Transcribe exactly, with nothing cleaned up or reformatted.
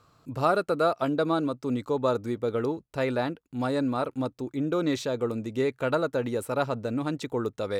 ಭಾರತದ ಅಂಡಮಾನ್ ಮತ್ತು ನಿಕೋಬಾರ್ ದ್ವೀಪಗಳು ಥೈಲ್ಯಾಂಡ್, ಮಯನ್ಮಾರ್ ಮತ್ತು ಇಂಡೋನೇಷ್ಯಾಗಳೊಂದಿಗೆ ಕಡಲತಡಿಯ ಸರಹದ್ದನ್ನು ಹಂಚಿಕೊಳ್ಳುತ್ತವೆ.